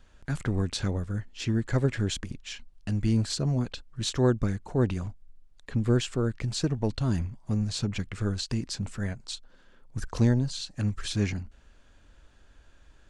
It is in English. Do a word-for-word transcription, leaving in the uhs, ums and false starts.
Afterwards, however, she recovered her speech, and being somewhat restored by a cordial, conversed for a considerable time on the subject of her estates in France, with clearness and precision.